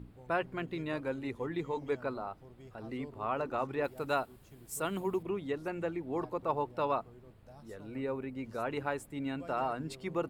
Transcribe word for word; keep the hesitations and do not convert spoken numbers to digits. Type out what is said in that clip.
ಅಪಾರ್ಟ್ಮೆಂಟಿನ್ ಯಾಗ್ ಅಲ್ಲಿ ಹೊಳ್ಳಿ ಹೋಗ್ಬೇಕಲ್ಲ, ಅಲ್ಲಿ ಭಾಳ ಗಾಬ್ರಿ ಆಗ್ತದ. ಸಣ್ ಹುಡುಗ್ರು ಎಲ್ಲೆಂದಲ್ಲಿ ಓಡ್ಕೋತ ಹೋಗ್ತಾವ. ಎಲ್ಲಿ ಅವ್ರಿಗಿ ಗಾಡಿ ಹಾಯ್ಸ್ತೀನಿ ಅಂತ ಅಂಜ್ಕಿ ಬರ್ತದ.